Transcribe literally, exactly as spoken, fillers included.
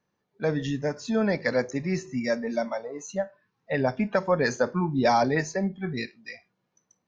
La vegetazione caratteristica della Malesia è la fitta foresta pluviale sempreverde.